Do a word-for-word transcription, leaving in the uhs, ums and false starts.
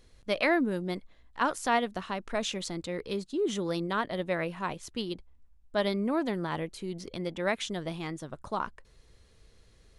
The air movement outside of the high-pressure center is usually not at a very high speed, but in northern latitudes in the direction of the hands of a clock.